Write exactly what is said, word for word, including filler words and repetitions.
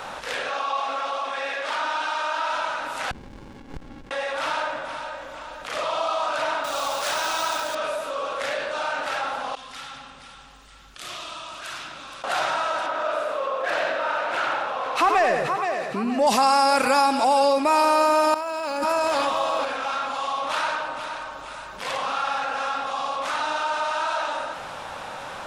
محرم آمد